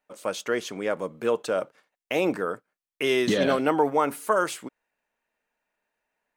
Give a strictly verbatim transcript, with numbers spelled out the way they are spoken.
frustration. We have a built up anger is, yeah. you know, number one, first,